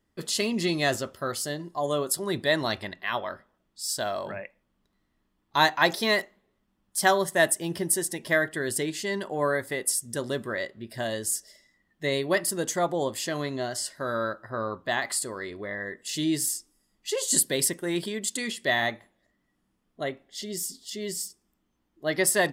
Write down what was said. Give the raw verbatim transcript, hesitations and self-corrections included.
changing as a person, although it's only been like an hour. So right. I I can't tell if that's inconsistent characterization or if it's deliberate, because they went to the trouble of showing us her her backstory where she's she's just basically a huge douchebag. Like she's she's like I said,